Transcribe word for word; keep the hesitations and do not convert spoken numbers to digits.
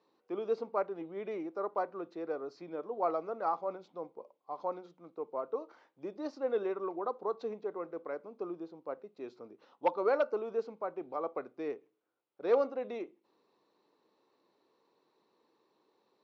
తెలుగుదేశం పార్టీని వీడి ఇతర పార్టీలో చేరారు సీనియర్లు, వాళ్ళందరినీ ఆహ్వానించడం ఆహ్వానించడంతో పాటు దిద్దేశ్రేణి లీడర్లు కూడా ప్రోత్సహించేటువంటి ప్రయత్నం తెలుగుదేశం పార్టీ చేస్తుంది. ఒకవేళ తెలుగుదేశం పార్టీ బలపడితే రేవంత్ రెడ్డి